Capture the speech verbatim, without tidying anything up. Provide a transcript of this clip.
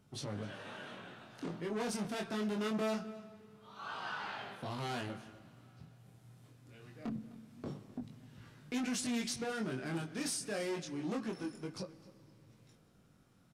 I'm sorry. It was, in fact, under number five. Five. There we go. Interesting experiment. And at this stage, we look at the, the